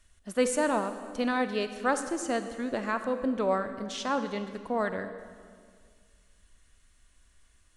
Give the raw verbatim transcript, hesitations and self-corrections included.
As they set off, Thénardier thrust his head through the half-open door and shouted into the corridor.